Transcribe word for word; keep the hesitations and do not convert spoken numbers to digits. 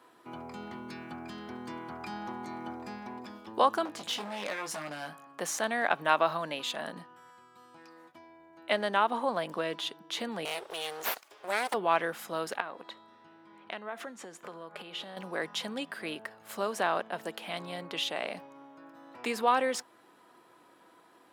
Welcome to Chinle, Arizona, the center of Navajo Nation. In the Navajo language, Chinle means where the water flows out, and references the location where Chinle Creek flows out of the Canyon de Chelly. These waters